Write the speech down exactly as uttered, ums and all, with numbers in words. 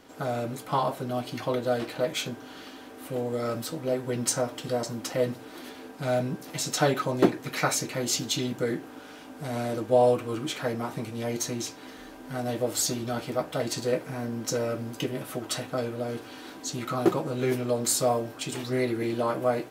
Um, it's part of the Nike holiday collection for um, sort of late winter two thousand ten. Um, it's a take on the, the classic A C G boot, uh, the Wildwood, which came out I think in the eighties, and they've obviously Nike have updated it and um, given it a full tech overload. So you've kind of got the Lunarlon sole, which is really really lightweight.